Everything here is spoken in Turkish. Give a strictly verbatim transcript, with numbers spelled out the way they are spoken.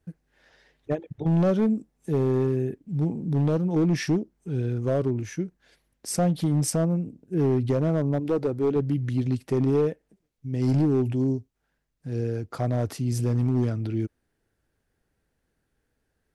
Yani bunların e, bu, bunların oluşu, e, varoluşu sanki insanın e, genel anlamda da böyle bir birlikteliğe meyli olduğu e, kanaati, izlenimi uyandırıyor.